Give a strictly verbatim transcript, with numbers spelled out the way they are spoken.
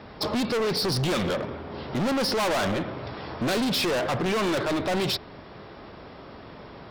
воспитывается с гендером. Иными словами, наличие определенных анатомических